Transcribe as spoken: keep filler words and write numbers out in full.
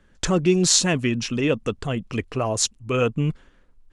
tugging savagely at the tightly clasped burden.